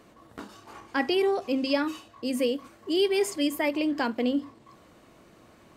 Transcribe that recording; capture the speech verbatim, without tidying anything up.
Attiro India is a e-waste recycling company